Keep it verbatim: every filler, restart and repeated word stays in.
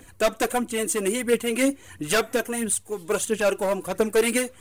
तब तक हम चैन से नहीं बैठेंगे जब तक नहीं इसको भ्रष्टाचार को हम खत्म करेंगे।